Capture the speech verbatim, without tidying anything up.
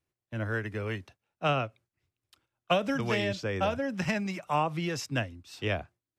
in a hurry to go eat. Uh, other the than way you say that. Other than the obvious names. Yeah.